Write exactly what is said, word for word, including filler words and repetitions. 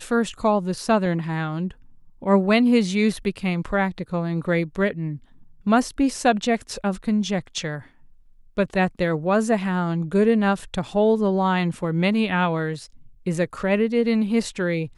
first called the Southern Hound, or when his use became practical in Great Britain, must be subjects of conjecture, but that there was a hound good enough to hold the line for many hours is accredited in history